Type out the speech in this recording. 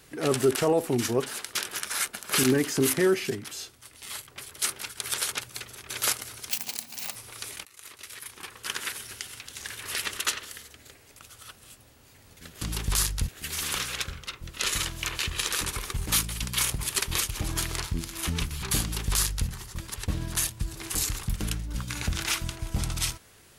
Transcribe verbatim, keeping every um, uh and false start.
of the telephone book to make some hair shapes.